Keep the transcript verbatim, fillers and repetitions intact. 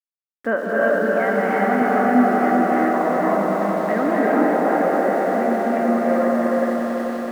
The, the, the end.